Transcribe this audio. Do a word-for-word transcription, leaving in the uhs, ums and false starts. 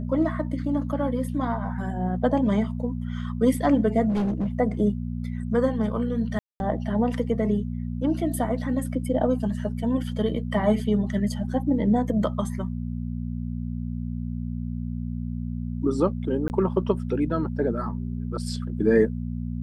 كل حد فينا قرر يسمع آه، بدل ما يحكم، ويسأل بجد محتاج ايه، بدل ما يقوله انت انت عملت كده ليه. يمكن ساعتها ناس كتير قوي كانت هتكمل في طريق التعافي، وما كانتش هتخاف من انها تبدأ اصلا. بالظبط، لان كل خطوه في الطريق ده محتاجه دعم، بس في البدايه